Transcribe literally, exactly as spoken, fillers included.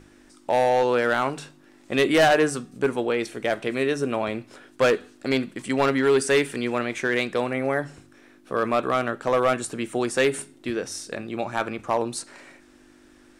all the way around. And it, yeah, it is a bit of a ways for gaffer tape. I mean, it is annoying, but I mean, if you want to be really safe and you want to make sure it ain't going anywhere for a mud run or color run, just to be fully safe, do this, and you won't have any problems.